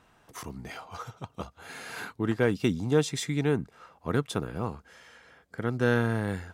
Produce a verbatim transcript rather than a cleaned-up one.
부럽네요. 우리가 이게 이 년씩 쉬기는 어렵잖아요. 그런데